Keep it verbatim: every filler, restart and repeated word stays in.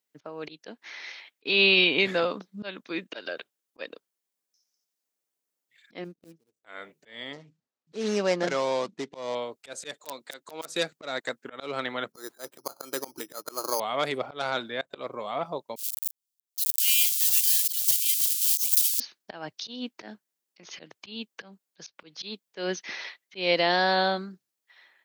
favorito. Y, y no, no lo pude instalar. Bueno, en fin. Interesante. Y bueno, Pero, tipo, ¿qué hacías con, qué- cómo hacías para capturar a los animales? Porque sabes que es bastante complicado. ¿Te los robabas? ¿Ibas a las aldeas, te los robabas o cómo? pues la verdad yo tenía los básicos, la vaquita, el cerdito, los pollitos. Si era